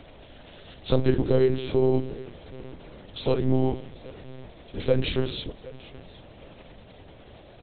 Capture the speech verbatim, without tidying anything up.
Some people go in for slightly more adventurous